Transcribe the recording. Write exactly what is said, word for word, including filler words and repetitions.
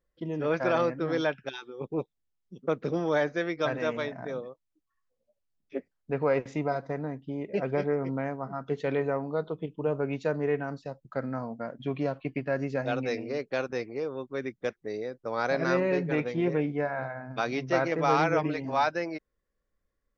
के लिए सोच लटका रहा रहे हूँ हैं तुम्हें ना। लटका दूं। तो तुम वैसे भी अरे गमछा पहनते यार, हो। देखो ऐसी बात है ना कि अगर मैं वहां पे चले जाऊंगा तो फिर पूरा बगीचा मेरे नाम से आपको करना होगा, जो कि आपके पिताजी कर चाहेंगे नहीं। देंगे कर देंगे, वो कोई दिक्कत नहीं है, तुम्हारे अरे नाम पे ही कर देखिए देंगे। भैया, बागीचे के बातें बड़ी बाहर हम बड़ी लिखवा हैं। देंगे।